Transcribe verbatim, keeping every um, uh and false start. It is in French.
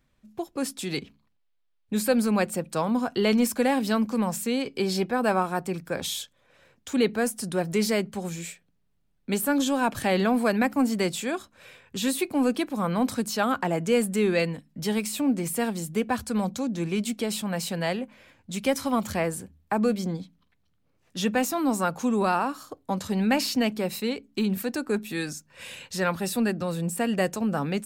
Pour postuler. Nous sommes au mois de septembre, l'année scolaire vient de commencer et j'ai peur d'avoir raté le coche. Tous les postes doivent déjà être pourvus. Mais cinq jours après l'envoi de ma candidature, je suis convoquée pour un entretien à la D S D E N, Direction des services départementaux de l'éducation nationale, du quatre-vingt-treize, à Bobigny. Je patiente dans un couloir, entre une machine à café et une photocopieuse. J'ai l'impression d'être dans une salle d'attente d'un médecin